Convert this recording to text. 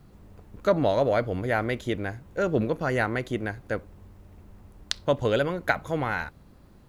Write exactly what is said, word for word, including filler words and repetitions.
ก็หมอก็บอกให้ผมพยายามไม่คิดนะเออผมก็พยายามไม่คิดนะแต่พอเผลอแล้วมันก็กลับเข้ามา